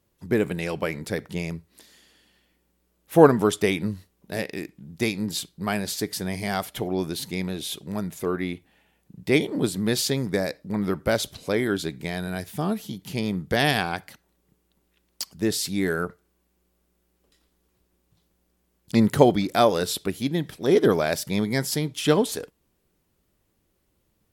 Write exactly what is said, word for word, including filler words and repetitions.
A bit of a nail-biting type game. Fordham versus Dayton. Uh, Dayton's minus six and a half. Total of this game is one thirty. Dayton was missing that one of their best players again, and I thought he came back this year in Kobe Ellis, but he didn't play their last game against Saint Joseph.